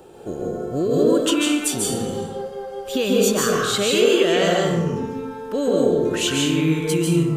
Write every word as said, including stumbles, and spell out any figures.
吾知己，天下谁人不识君？